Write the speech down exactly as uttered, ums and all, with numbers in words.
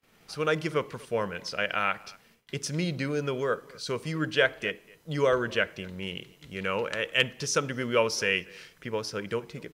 So when I give a performance, I act, it's me doing the work. So if you reject it, you are rejecting me, you know? And, and to some degree, we always say, people always say, don't take it